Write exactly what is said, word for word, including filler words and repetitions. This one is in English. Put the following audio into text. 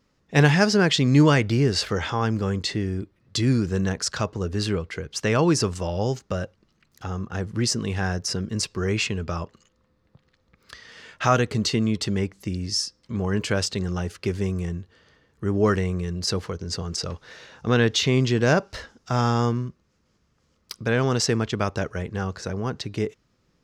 And I have some actually new ideas for how I'm going to do the next couple of Israel trips. They always evolve, but um, I've recently had some inspiration about how to continue to make these more interesting and life-giving and rewarding and so forth and so on. So I'm going to change it up, um, but I don't want to say much about that right now because I want to get